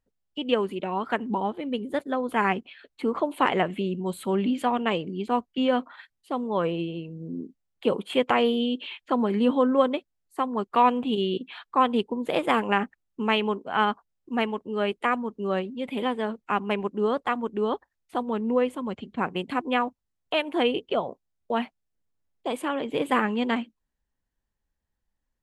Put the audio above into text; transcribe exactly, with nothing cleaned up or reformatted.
cái điều gì đó gắn bó với mình rất lâu dài, chứ không phải là vì một số lý do này lý do kia, xong rồi kiểu chia tay, xong rồi ly hôn luôn ấy. Xong rồi con thì con thì cũng dễ dàng là mày một à, mày một người tao một người, như thế là giờ à, mày một đứa tao một đứa, xong rồi nuôi, xong rồi thỉnh thoảng đến thăm nhau. Em thấy kiểu uầy, tại sao lại dễ dàng như này.